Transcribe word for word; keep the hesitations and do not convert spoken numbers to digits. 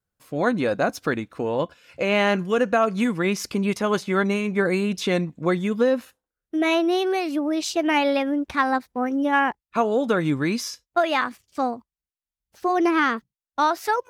California. That's pretty cool. And what about you, Reese? Can you tell us your name, your age, and where you live? My name is Reese, and I live in California. How old are you, Reese? Oh, yeah, four. Four and a half. Also,